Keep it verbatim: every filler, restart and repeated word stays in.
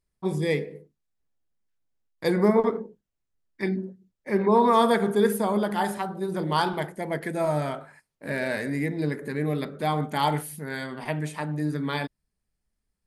ازاي؟ المهم الم- المهم انا كنت لسه اقول لك عايز حد ينزل معاه المكتبه كده. آه، نجيب لنا كتابين ولا بتاع، وانت عارف آه، ما بحبش حد ينزل معايا.